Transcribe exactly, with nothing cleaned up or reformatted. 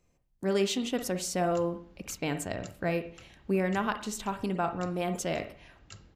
relationships are so expansive, right? We are not just talking about romantic